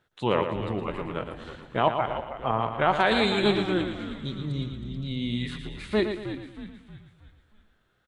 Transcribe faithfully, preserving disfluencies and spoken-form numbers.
做点工作什么的。然后啊，然后还有一个就是你你你非